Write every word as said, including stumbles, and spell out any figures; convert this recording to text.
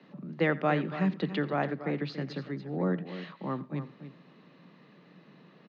thereby you have to derive a greater sense of reward, or